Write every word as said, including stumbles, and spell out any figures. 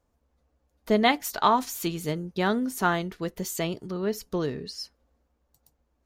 The next off-season, Young signed with the Saint Louis Blues.